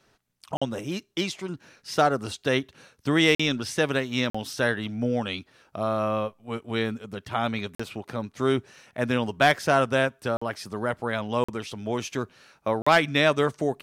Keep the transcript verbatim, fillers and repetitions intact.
on the he- eastern side of the state, three a.m. to seven a.m. on Saturday morning, uh, when, when the timing of this will come through. And then on the backside of that, uh, like I said, the wraparound low, there's some moisture. Uh, right now, they're forecasting